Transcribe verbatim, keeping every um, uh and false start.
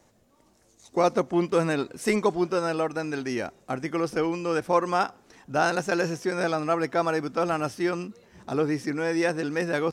Cuatro puntos en el, cinco puntos en el orden del día. Artículo segundo, de forma dada en la sala de sesiones de la Honorable Cámara de Diputados de la Nación a los diecinueve días del mes de agosto